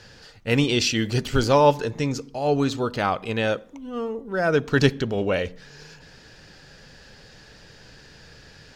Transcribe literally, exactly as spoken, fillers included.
Any issue gets resolved and things always work out in a you know, rather predictable way.